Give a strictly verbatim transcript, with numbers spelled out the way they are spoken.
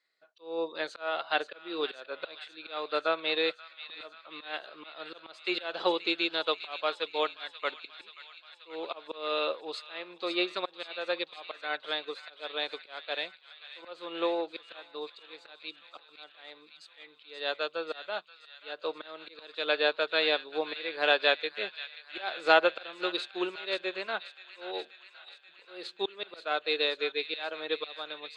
तो ऐसा हर कभी हो जाता था। एक्चुअली क्या होता था मेरे मतलब मैं मतलब मस्ती ज़्यादा होती थी ना तो पापा से बहुत डाँट पड़ती थी। तो अब उस टाइम तो यही समझ में आता था कि पापा डाँट रहे हैं, गुस्सा कर रहे हैं तो क्या करें? तो बस उन लोगों के साथ दोस्तों के साथ ही अपना टाइम स्पेंड किया जाता था ज़्यादा, या तो मैं उनके घर चला जाता था या वो मेरे घर आ जाते थे, या ज़्यादातर हम लोग स्कूल में रहते थे ना तो स्कूल में बताते रहते थे कि यार मेरे पापा ने मुझसे